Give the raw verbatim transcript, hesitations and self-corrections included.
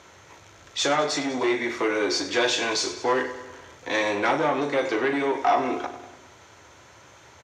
Shout out to you, Wavy, for the suggestion and support. And now that I'm looking at the video, I'm